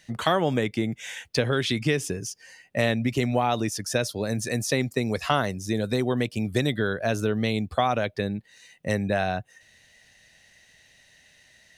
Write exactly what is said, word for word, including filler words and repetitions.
from caramel making to Hershey Kisses, and became wildly successful. And and same thing with Heinz. You know, they were making vinegar as their main product, and and uh,